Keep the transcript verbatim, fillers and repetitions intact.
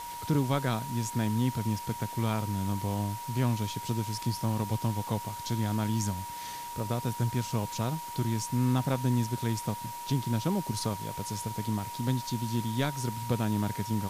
który, uwaga, jest najmniej pewnie spektakularny, no bo wiąże się przede wszystkim z tą robotą w okopach, czyli analizą, prawda? To jest ten pierwszy obszar, który jest naprawdę niezwykle istotny. Dzięki naszemu kursowi A P C Strategii Marki będziecie wiedzieli, jak zrobić badanie marketingowe.